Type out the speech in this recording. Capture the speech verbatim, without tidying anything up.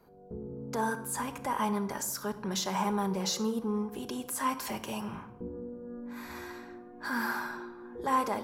Dort zeigte einem das rhythmische Hämmern der Schmieden, wie die Zeit verging. Leider